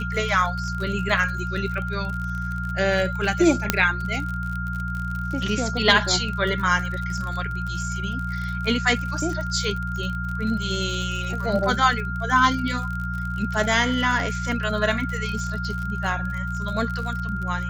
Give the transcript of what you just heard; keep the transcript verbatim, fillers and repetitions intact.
i Playhouse, quelli grandi, quelli proprio eh, con la sì. testa grande, sì, li sì, sfilacci con le mani perché sono morbidissimi e li fai tipo sì. straccetti, quindi è con vero. un po' d'olio, un po' d'aglio in padella e sembrano veramente degli straccetti di carne, sono molto molto buoni.